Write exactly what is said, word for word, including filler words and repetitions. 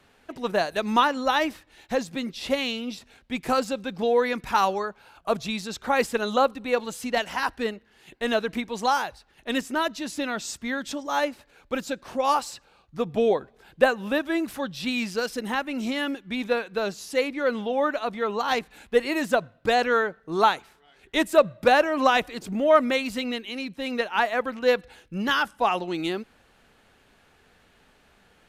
of that, that my life has been changed because of the glory and power of Jesus Christ. And I love to be able to see that happen in other people's lives. And it's not just in our spiritual life, but it's across the board. That living for Jesus and having Him be the, the Savior and Lord of your life, that it is a better life. It's a better life. It's more amazing than anything that I ever lived not following Him.